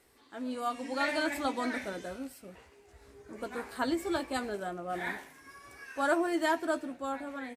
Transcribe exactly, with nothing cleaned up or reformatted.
আমি ওকে বোকাল গেলে চুলা বন্ধ করে দেয় বুঝছো ওকে তো খালি চুলা কেমনে জানো বানায় পরে হরি দিয়ে এত রাতুর পরোটা বানাই